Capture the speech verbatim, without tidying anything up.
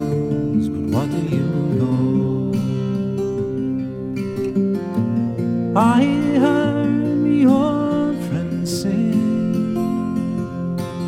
But what do you know? I heard